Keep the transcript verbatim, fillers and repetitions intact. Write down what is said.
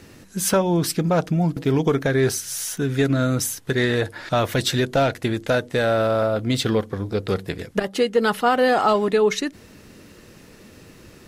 S-au schimbat multe lucruri care vină spre a facilita activitatea micilor producători de vin. Dar cei din afară au reușit?